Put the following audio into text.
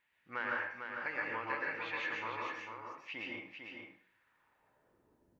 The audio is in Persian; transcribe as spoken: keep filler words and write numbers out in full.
من پیام مادر پیش شما فیلم